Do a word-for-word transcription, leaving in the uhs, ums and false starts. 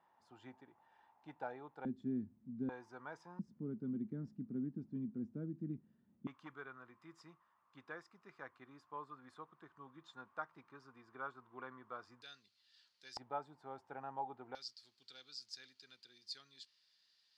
служители. Китай отрече да е замесен. Според американски правителствени представители и кибераналитици, китайските хакери използват високотехнологична тактика, за да изграждат големи бази данни. Тези бази от своя страна могат да влязат в употреба за целите на традиционния